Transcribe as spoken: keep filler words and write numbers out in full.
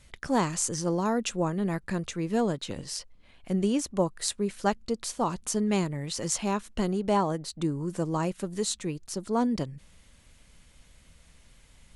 Class is a large one in our country villages, and these books reflect its thoughts and manners as halfpenny ballads do the life of the streets of London.